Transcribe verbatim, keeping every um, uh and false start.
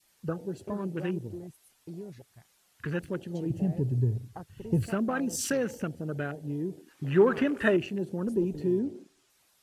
Don't respond with evil. Because that's what you're going to be tempted to do. If somebody says something about you, your temptation is going to be to